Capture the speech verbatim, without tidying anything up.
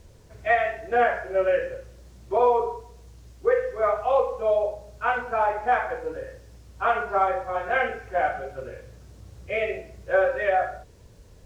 and nationalism, both which were also anti-capitalist, anti-finance capitalist in uh, their